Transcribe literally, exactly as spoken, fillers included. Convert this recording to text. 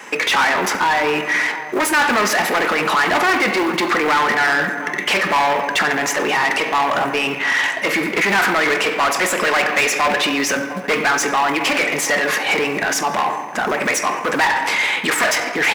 child. I was not the most athletically inclined, although I did do, do pretty well in our kickball tournaments that we had. Kickball um, being, if, you, if you're not familiar with kickball, it's basically like baseball, but you use a big bouncy ball and you kick it instead of hitting a small ball, uh, like a baseball, with a bat. Your foot, your